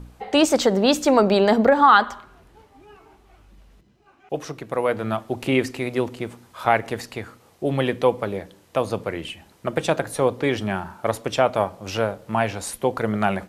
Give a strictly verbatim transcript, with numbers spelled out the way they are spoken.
тисяча двісті мобільних бригад. Обшуки проведено у київських відділків, харківських, у Мелітополі та в Запоріжжі. На початок цього тижня розпочато вже майже сто кримінальних